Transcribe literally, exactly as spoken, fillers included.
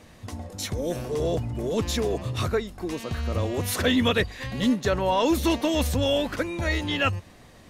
諜報、傍聴、破壊工作からお使いまで忍者のアウトソースをお考えになった。